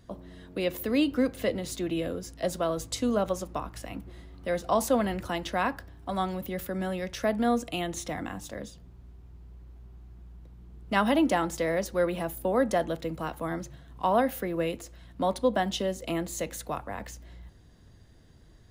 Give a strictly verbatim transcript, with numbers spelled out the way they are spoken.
We have three group fitness studios, as well as two levels of boxing. There is also an incline track, along with your familiar treadmills and Stairmasters. Now heading downstairs, where we have four deadlifting platforms, all our free weights, multiple benches, and six squat racks.